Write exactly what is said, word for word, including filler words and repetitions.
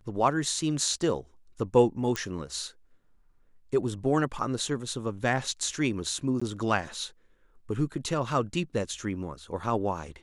The waters seemed still, the boat motionless. It was borne upon the surface of a vast stream as smooth as glass, but who could tell how deep that stream was, or how wide?